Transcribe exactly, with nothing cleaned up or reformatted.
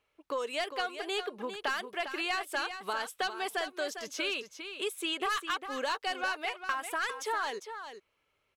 Courier कंपनीक भुगतान प्रक्रिया सँ वास्तव में संतुष्ट छी। ई सीधा आ पूरा करबा में आसान छल।